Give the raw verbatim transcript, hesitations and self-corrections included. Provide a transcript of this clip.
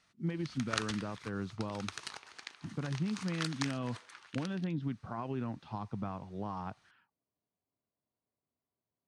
maybe some veterans out there as well. But I think, man, you know, one of the things we probably don't talk about a lot